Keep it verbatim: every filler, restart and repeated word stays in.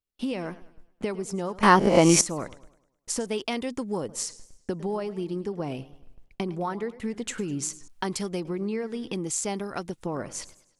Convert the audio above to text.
Here, there was no path of any sort, so they entered the woods, the boy leading the way, and wandered through the trees until they were nearly in the center of the forest.